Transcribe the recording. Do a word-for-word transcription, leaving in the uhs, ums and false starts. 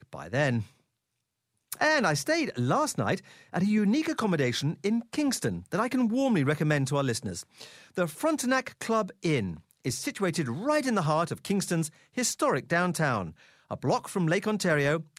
Goodbye then. And I stayed last night at a unique accommodation in Kingston that I can warmly recommend to our listeners. The Frontenac Club Inn is situated right in the heart of Kingston's historic downtown, a block from Lake Ontario